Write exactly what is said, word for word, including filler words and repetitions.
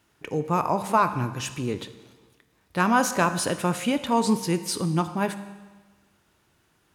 Oper auch Wagner gespielt. Damals gab es etwa viertausend Sitz- und nochmal